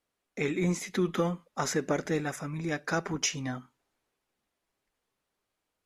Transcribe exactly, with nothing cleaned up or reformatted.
El instituto hace parte de la familia capuchina.